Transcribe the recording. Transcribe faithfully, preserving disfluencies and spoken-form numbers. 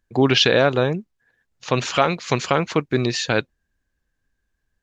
mongolische Airline. Von Frank, von Frankfurt bin ich halt